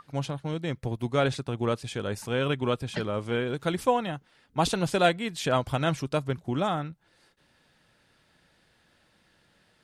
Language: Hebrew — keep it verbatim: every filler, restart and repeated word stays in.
כמו שאנחנו יודעים, פורטוגל יש את רגולציה שלה, ישראל רגולציה שלה, וקליפורניה. מה שאני מנסה להגיד, שהמכנה המשותף בין כולן,